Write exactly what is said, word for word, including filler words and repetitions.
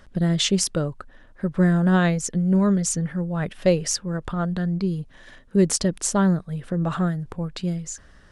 But as she spoke, her brown eyes, enormous in her white face, were upon Dundee, who had stepped silently from behind the portieres.